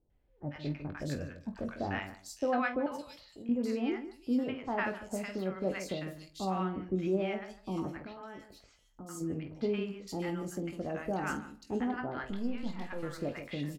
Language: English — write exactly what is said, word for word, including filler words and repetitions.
I think that's good. I think that. So I thought, in the end, let's have a personal reflection on the year, on the clients, on the mentees, and on the things that I've done. And I'd like you to have a reflection